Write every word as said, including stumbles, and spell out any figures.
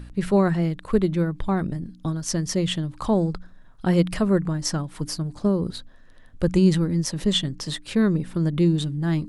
Before I had quitted your apartment on a sensation of cold, I had covered myself with some clothes, but these were insufficient to secure me from the dews of night.